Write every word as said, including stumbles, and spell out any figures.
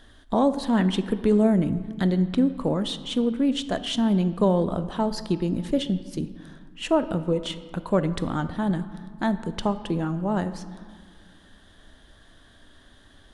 All the time she could be learning, and in due course she would reach that shining goal of housekeeping efficiency, short of which, according to Aunt Hannah and the Talk to Young Wives,